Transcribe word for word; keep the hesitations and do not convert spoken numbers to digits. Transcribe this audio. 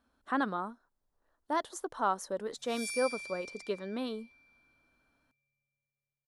Panama. That was the password which James Gilverthwaite had given me.